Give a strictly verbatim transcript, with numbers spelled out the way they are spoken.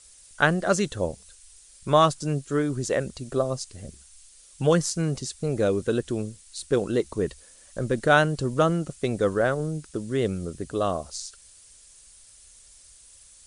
And as he talked, Marston drew his empty glass to him, moistened his finger with a little spilt liquid, and began to run the finger round the rim of the glass.